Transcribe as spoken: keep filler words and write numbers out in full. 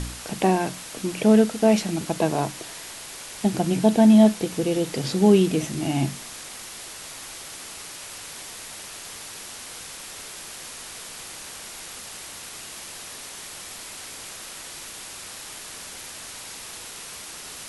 方、協力会社の方がなんか味方になってくれるってすごいいいですね。